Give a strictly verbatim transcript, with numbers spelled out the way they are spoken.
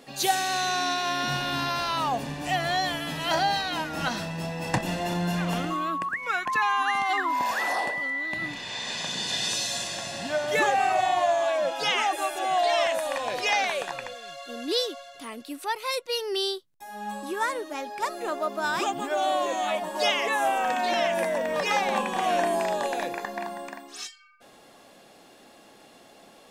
जाओ बचाओ इमली thank you for helping me you are welcome robo boy robo boy yes yes